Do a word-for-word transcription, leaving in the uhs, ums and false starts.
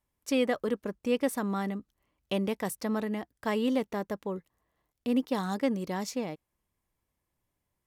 ചെയ്ത ഒരു പ്രത്യേക സമ്മാനം എൻറെ കസ്റ്റമറിന് കൈയിൽ എത്താത്തപ്പോൾ എനിക്ക് ആകെ നിരാശയായി.